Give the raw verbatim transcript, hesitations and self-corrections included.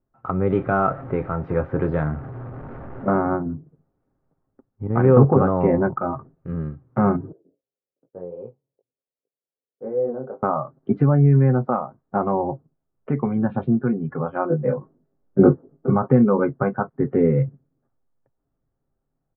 アメリカって感じがするじゃん。うん。ニューあれ、どヨークこだっけなんの、か、うん。うん。何えー、なんかさ、一番有名なさ、あの、結構みんな写真撮りに行く場所あるんだよ。うん摩天楼がいっぱい立ってて、